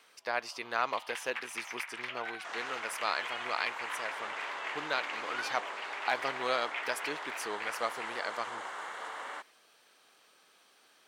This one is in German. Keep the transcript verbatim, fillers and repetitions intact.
Da hatte ich den Namen auf der Setlist, ich wusste nicht mal, wo ich bin und das war einfach nur ein Konzert von Hunderten und ich habe einfach nur das durchgezogen. Das war für mich einfach ein